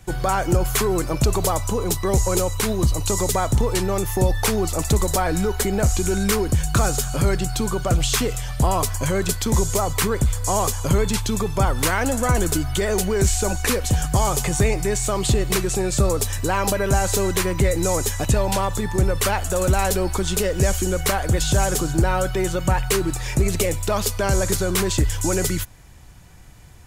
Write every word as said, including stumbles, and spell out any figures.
About no fraud, I'm talking about putting bro on our pools. I'm talking about putting on for a cause. I'm talking about looking up to the Lord. Cause I heard you talk about some shit. Uh, I heard you talk about brick. Uh, I heard you talk about round and round and be getting with some clips. Uh, cause ain't this some shit niggas in swords. Lying by the lie so they can get known. I tell my people in the back don't lie though, cause you get left in the back and get shot. Cause nowadays about it, niggas getting dust down like it's a mission. Wanna be